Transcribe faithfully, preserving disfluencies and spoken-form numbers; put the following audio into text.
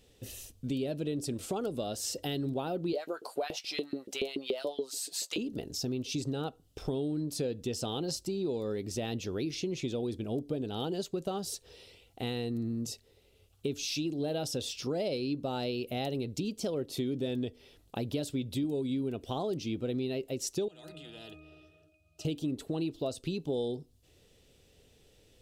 the evidence in front of us, and why would we ever question Danielle's statements? I mean, she's not prone to dishonesty or exaggeration. She's always been open and honest with us. And if she led us astray by adding a detail or two, then I guess we do owe you an apology. But I mean, I, I still would argue that taking twenty plus people